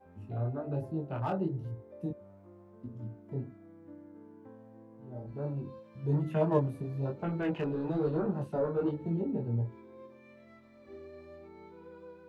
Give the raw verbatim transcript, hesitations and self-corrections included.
Ja, nan das sind gerade gitten, gitten. Ya ben beni çağırmamışsınız zaten. Ben kendilerine geliyorum. Hesaba ben itmeyeyim ne demek?